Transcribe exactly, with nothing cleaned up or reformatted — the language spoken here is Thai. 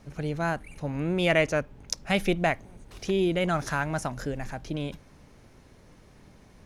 พอดีว่าผมมีอะไรจะให้ฟีดแบ็กที่ได้นอนค้างมาสองคืนนะครับที่นี้